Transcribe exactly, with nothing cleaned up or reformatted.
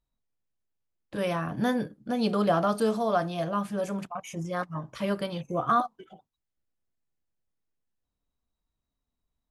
对呀，那那你都聊到最后了，你也浪费了这么长时间了，他又跟你说啊，